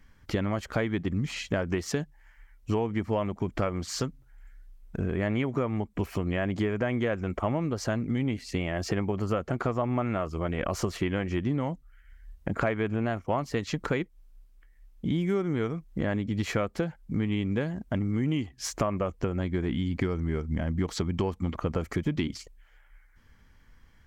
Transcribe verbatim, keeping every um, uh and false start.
Yani maç kaybedilmiş neredeyse. Zor bir puanı kurtarmışsın. Ee, yani niye bu kadar mutlusun? Yani geriden geldin tamam da sen Münih'sin yani. Senin burada zaten kazanman lazım. Hani asıl şeyin önceliğin o. Yani kaybedilen her puan senin için kayıp. İyi görmüyorum. Yani gidişatı Münih'in de hani Münih standartlarına göre iyi görmüyorum. Yani yoksa bir Dortmund kadar kötü değil.